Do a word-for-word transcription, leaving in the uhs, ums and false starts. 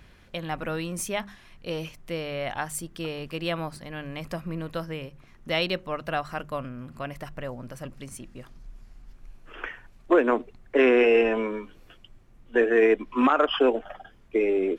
en la provincia, este, así que queríamos en, en estos minutos de, de aire poder trabajar con, con estas preguntas al principio. Bueno, eh, desde marzo que,